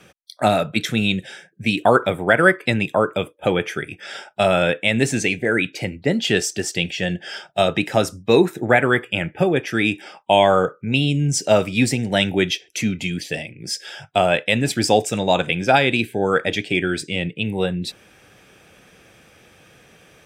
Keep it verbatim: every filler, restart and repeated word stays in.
Uh, between the art of rhetoric and the art of poetry. Uh, and this is a very tendentious distinction uh, because both rhetoric and poetry are means of using language to do things. Uh, and this results in a lot of anxiety for educators in England